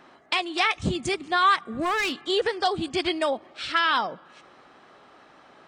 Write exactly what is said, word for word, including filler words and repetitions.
And yet he did not worry, even though he didn't know how.